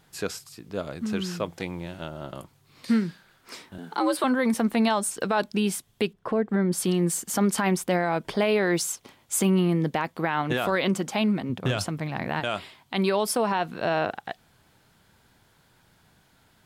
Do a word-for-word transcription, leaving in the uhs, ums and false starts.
It's just yeah, it's mm. there's something. Uh, hmm. uh, I was wondering something else about these big courtroom scenes. Sometimes there are players singing in the background yeah. for entertainment or yeah. something like that. Yeah. And you also have. Uh,